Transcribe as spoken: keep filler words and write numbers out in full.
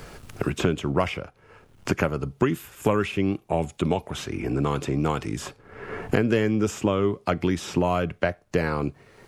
They returned to Russia to cover the brief flourishing of democracy in the nineteen nineties, and then the slow, ugly slide back down